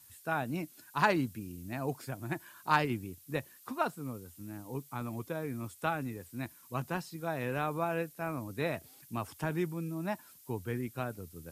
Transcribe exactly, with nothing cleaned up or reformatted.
スターにアイビーね、奥様ね、アイビー。で、くがつのですね、お、あの、お便りのスターにですね、私が選ばれたので、まあ、二人分のね、こう、ベリーカードとで